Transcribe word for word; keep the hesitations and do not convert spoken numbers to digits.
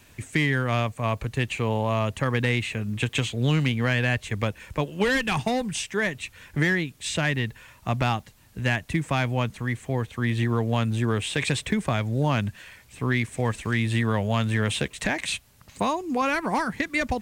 fear of uh, potential uh, termination just, just looming right at you. But but we're in the home stretch. Very excited about that. two five one, three four three, zero one zero six. That's two five one, three four three, zero one zero six. Text, phone, whatever. Or hit me up on